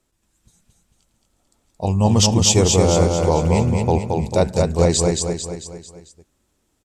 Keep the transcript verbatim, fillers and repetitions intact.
El nom es conserva actualment pel comtat d'Anglesey.